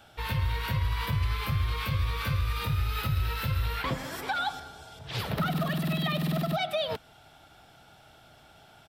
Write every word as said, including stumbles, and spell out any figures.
Stop! I'm going to be late for the wedding!